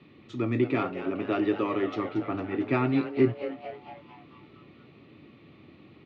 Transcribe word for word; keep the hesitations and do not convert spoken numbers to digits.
Sudamericani, la medaglia d'oro ai Giochi Panamericani e